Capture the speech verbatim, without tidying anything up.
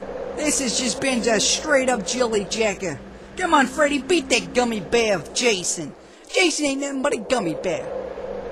This has just been a straight up jilly jacker. Come on, Freddy, beat that gummy bear of Jason. Jason ain't nothing but a gummy bear.